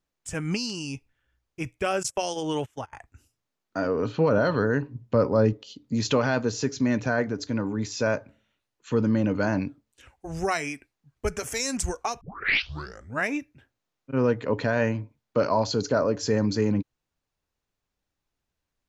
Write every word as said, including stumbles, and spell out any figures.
to me, it does fall a little flat. Uh, it was whatever, but like you still have a six-man tag that's going to reset for the main event. Right, but the fans were up, right? They're like, okay, but also it's got like Sami Zayn and